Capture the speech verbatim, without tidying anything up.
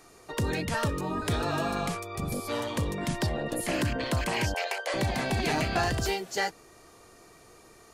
우린 다 모여 웃어 야빠 진짜